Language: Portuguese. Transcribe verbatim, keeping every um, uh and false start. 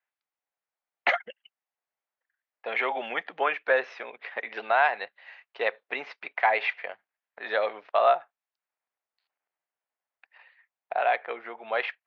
Tem um jogo muito bom de P S um de Narnia, que é Príncipe Caspian. Já ouviu falar? Caraca, é o jogo mais